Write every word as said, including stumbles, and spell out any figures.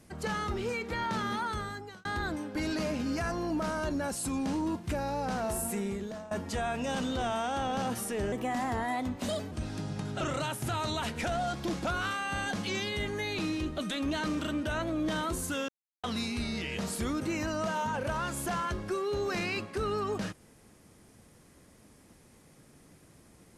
Macam hidangan, pilih yang mana suka. Sila janganlah segan. Rasalah ketupat ini dengan rendangnya sekali. Sudilah rasa kueku.